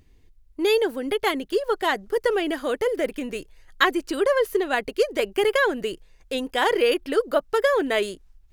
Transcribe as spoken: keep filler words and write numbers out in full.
నేను ఉండటానికి ఒక అద్భుతమైన హోటల్ దొరికింది, అది చూడవలసిన వాటికి దగ్గరగా ఉంది, ఇంకా రేట్లు గొప్పగా ఉన్నాయి.